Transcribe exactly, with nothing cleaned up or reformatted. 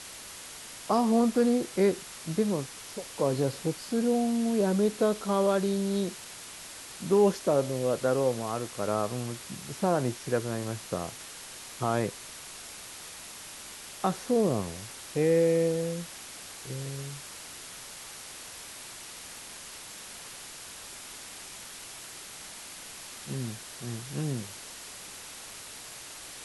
あ、本当に、え、でも、そっか、じゃあ卒論をやめた代わりに、どうしたのだろうもあるから、うん、さらに聞きたくなりました。はい。あ、そうなの？へえ、えー、うん、うん、うん。